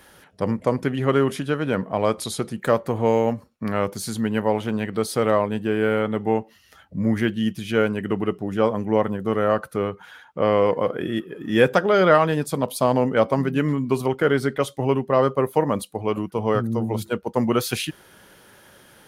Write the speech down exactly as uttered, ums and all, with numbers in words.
Tam, tam ty výhody určitě vidím, ale co se týká toho, ty jsi zmiňoval, že někde se reálně děje, nebo může dít, že někdo bude používat Angular, někdo React. Je takhle reálně něco napsáno? Já tam vidím dost velké rizika z pohledu právě performance, z pohledu toho, jak to vlastně potom bude sešít.